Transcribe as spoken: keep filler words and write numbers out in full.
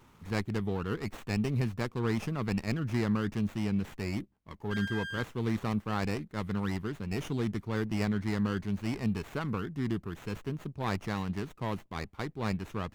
Executive order extending his declaration of an energy emergency in the state. According to a press release on Friday, Governor Evers initially declared the energy emergency in December due to persistent supply challenges caused by pipeline disruptions.